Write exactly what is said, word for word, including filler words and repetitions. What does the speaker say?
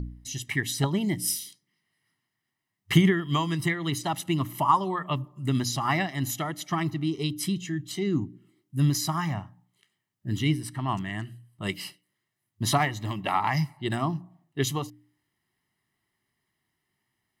It's just pure silliness. Peter momentarily stops being a follower of the Messiah and starts trying to be a teacher to the Messiah. And Jesus, come on, man. Like, Messiahs don't die, you know? They're supposed to